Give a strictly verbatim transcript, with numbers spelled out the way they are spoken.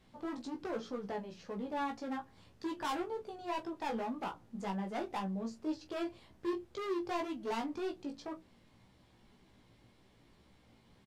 অপরিচিত সুলতানের শরীরে আঁটে না। কি কারণে তিনি এতটা লম্বা? জানা যায় তার মস্তিষ্কের পিটুইটারি গ্ল্যান্ডে একটি ছোট